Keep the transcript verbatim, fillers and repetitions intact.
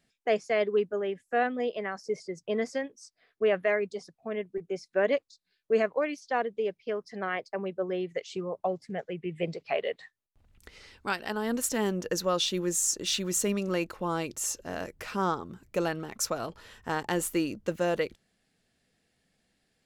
They said, "We believe firmly in our sister's innocence. We are very disappointed with this verdict. We have already started the appeal tonight, and we believe that she will ultimately be vindicated." Right, and I understand as well she was she was seemingly quite uh, calm, Ghislaine Maxwell, uh, as the, the verdict